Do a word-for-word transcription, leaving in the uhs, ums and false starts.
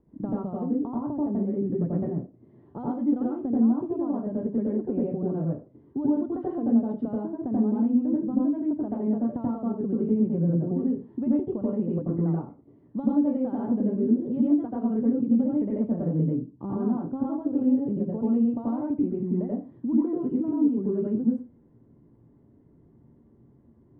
டாக்காவில் ஆர்ப்பாட்டங்களில் ஈடுபட்டனர். அஜித் ராய் தன் நாத்திகவாத கருத்துக்களுக்கு பெயர் போனவர். ஒரு புத்தக கண்காட்சிக்காக தன் மனைவியுடன் வங்கதேச தலைநகர் டாக்காவுக்கு விஜயம் செய்திருந்த போது வெட்டி கொலை செய்யப்பட்டுள்ளார். வங்கதேச அரசிடமிருந்து எந்த தகவல்களும் இதுவரை கிடைக்கப்பெறவில்லை. ஆனால் காவல்துறையினர் இந்த கொலையை பாராட்டி பேசியுள்ள உள்ளூர் இஸ்லாமிய குழுவை